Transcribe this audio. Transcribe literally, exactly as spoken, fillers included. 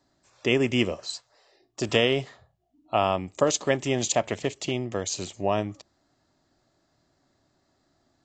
Daily Devos. Today, um, First Corinthians chapter fifteen, verses one